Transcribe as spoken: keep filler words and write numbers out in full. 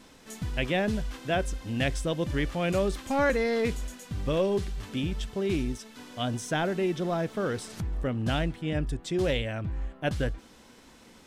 Again, that's Next Level three point oh's party, Vogue Beach Please, on Saturday, July first from nine p.m. to two a.m. at the